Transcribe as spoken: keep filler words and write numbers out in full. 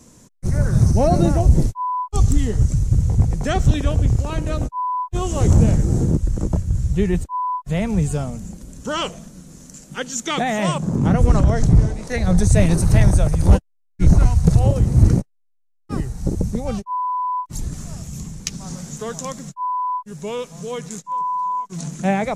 Well, then don't be up here. And definitely don't be flying down the hill like that. Dude, it's family zone. Bro, I just got hey, clubbed. Hey, I don't want to argue or anything. I'm just saying, it's a family zone. You let yourself bully. You want to start talking your boy just. Hey, I got